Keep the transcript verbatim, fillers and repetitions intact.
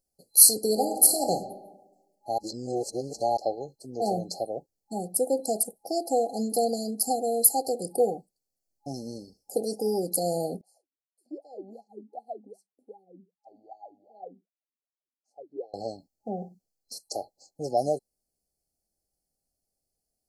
집이랑 차로. 아, 음료수는 따뜻하고 음료수는 네. 차로? 네, 조금 더 좋고 더 안전한 차로 사드리고 음, 음. 그리고 이제 네. 어. 좋다. 근데 만약